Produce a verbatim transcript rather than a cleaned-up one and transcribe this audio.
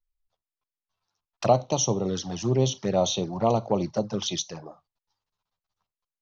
Tracta sobre les mesures per a assegurar la qualitat del sistema.